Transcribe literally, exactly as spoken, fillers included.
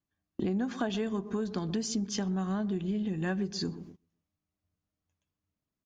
Les naufragés reposent dans deux cimetières marins de l'île Lavezzo.